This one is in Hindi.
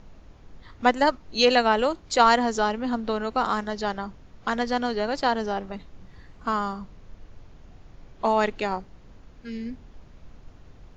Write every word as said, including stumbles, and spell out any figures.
मतलब ये लगा लो चार हजार में हम दोनों का आना जाना, आना जाना हो जाएगा चार हजार में। हाँ। और क्या। हम्म।